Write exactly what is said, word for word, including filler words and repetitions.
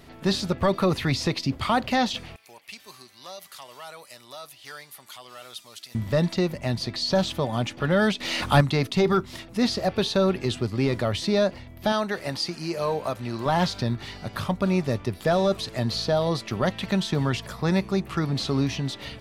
This is the Proco three sixty podcast for people who love Colorado and love hearing from Colorado's most inventive and successful entrepreneurs. I'm Dave Tabor. This episode is with Leah Garcia, founder and C E O of Neulasta, a company that develops and sells direct-to-consumers clinically proven solutions